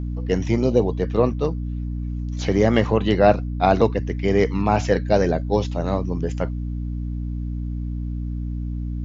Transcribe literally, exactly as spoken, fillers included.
lo que entiendo de bote pronto, sería mejor llegar a algo que te quede más cerca de la costa, ¿no? Donde está